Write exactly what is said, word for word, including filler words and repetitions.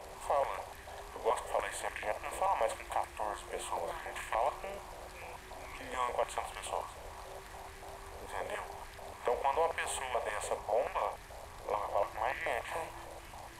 Fala, eu gosto de falar isso sempre, a gente não fala mais com quatorze pessoas, a gente fala com um milhão e quatrocentas pessoas. Entendeu? Então quando uma pessoa dessa bomba, ela vai falar com mais gente, né?